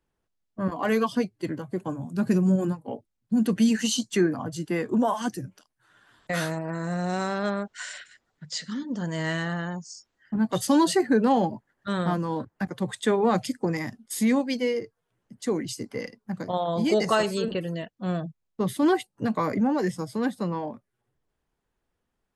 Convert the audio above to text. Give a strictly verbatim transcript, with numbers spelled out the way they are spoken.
うん、あれが入ってるだけかな。だけどもうなんか、ほんとビーフシチューの味で、うまーってなった。ええ、違うんだね。なんかそのシェフの、うん。あの、なんか特徴は結構ね、強火で調理してて、なんかああ、家でさ、豪快にいすけるね。うん。そうその人、なんか今までさ、その人の